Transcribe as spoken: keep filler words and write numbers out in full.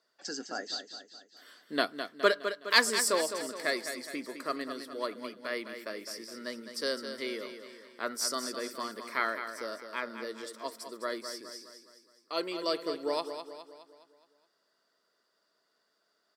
as a face. No, no, but, but, but as is so often the case, these people come in as white meat baby faces and then you turn them heel and suddenly they find a character and they're just off to the races. I mean, like a Rock.